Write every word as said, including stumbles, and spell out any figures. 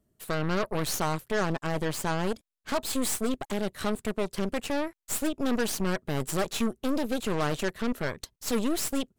Firmer or softer on either side? Helps you sleep at a comfortable temperature? Sleep Number smart beds let you individualize your comfort, so you sleep